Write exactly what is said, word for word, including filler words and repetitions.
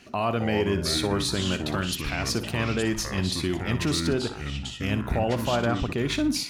automated, automated sourcing that turns passive candidates into interested and qualified applications?